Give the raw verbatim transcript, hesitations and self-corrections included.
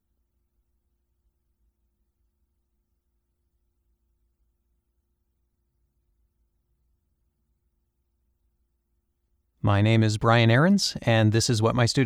My name is Brian Ahrens, and this is what my students